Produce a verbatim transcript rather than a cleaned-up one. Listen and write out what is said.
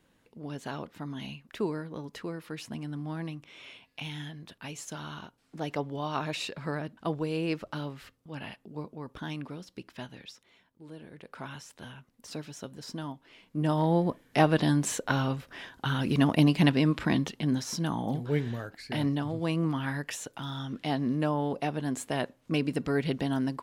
was out for my tour, little tour first thing in the morning, and I saw like a wash or a, a wave of what I, were, were pine grosbeak feathers littered across the surface of the snow. No evidence of, uh, you know, any kind of imprint in the snow. Wing marks. Yeah. And no mm-hmm. wing marks, um, and no evidence that maybe the bird had been on the